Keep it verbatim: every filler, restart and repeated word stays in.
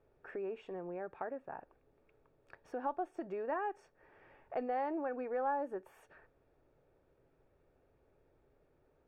creation, and we are part of that. So help us to do that. And then when we realize it's